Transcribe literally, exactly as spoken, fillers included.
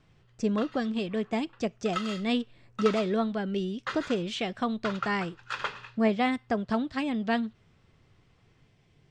thì mối quan hệ đối tác chặt chẽ ngày nay giữa Đài Loan và Mỹ có thể sẽ không tồn tại. Ngoài ra, Tổng thống Thái Anh Văn